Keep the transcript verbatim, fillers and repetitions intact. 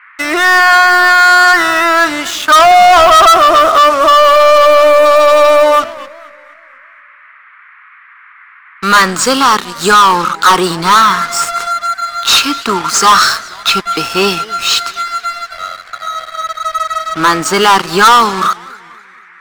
منزل ار یار قرین است، چه دوزخ چه بهشت. منزل ار یار